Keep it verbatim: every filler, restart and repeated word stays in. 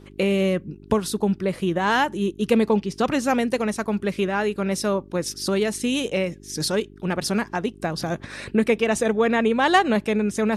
eh, por su complejidad y, y que me conquistó precisamente con esa complejidad y con eso, pues soy así, eh, soy una persona adicta. O sea, no es que quiera ser buena ni mala, no es que sea una